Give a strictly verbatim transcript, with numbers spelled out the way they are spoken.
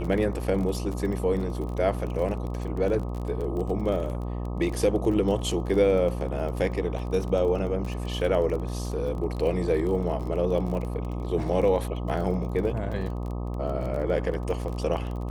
المانيا انت فاهم وصلت سيمي فاينلز وبتاع، فاللي هو انا كنت في البلد وهم بيكسبوا كل ماتش وكده، فانا فاكر الاحداث بقى وانا بمشي في الشارع ولابس برتقاني زيهم وعمال ازمر في الزماره وافرح معاهم وكده. ايوه لا كانت تحفه بصراحه.